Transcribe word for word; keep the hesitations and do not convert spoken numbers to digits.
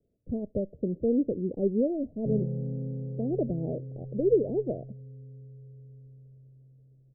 topics and things that you, I really hadn't thought about, maybe ever.